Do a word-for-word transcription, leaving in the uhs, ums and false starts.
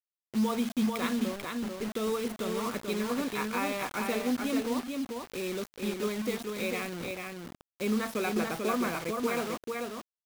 modificando, modificando todo esto, ¿no? A quienes hace algún tiempo, tiempo eh, los influencers eran, eran en una sola en plataforma, una sola recuerdo, recuerdo